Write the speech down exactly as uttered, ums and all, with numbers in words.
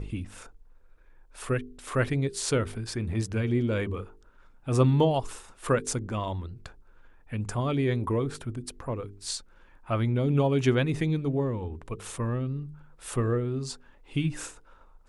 heath, fret, fretting its surface in his daily labour, as a moth frets a garment, entirely engrossed with its products, having no knowledge of anything in the world but fern, furze, heath,